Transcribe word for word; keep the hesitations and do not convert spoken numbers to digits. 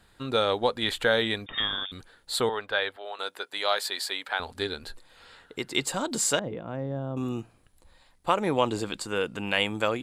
wonder what the Australian team saw in Dave Warner that the I C C panel didn't. It, it's hard to say. I um, part of me wonders if it's the, the name value